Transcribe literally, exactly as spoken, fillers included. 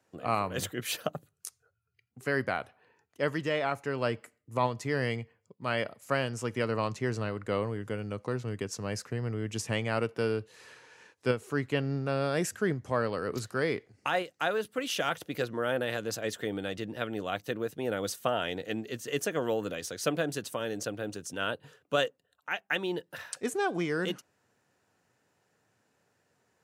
Um, ice cream shop. Very bad. Every day after like volunteering, my friends, like the other volunteers, and I would go and we would go to Nookler's and we would get some ice cream and we would just hang out at the the freaking uh, ice cream parlor. It was great. I, I was pretty shocked because Mariah and I had this ice cream and I didn't have any Lactaid with me and I was fine. And it's it's like a roll of the dice. Like sometimes it's fine and sometimes it's not. But I, I mean, isn't that weird? It,